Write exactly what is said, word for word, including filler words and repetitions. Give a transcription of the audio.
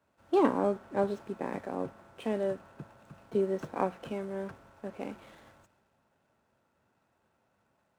Yeah, I'll, I'll just be back. I'll try to do this off camera. Okay.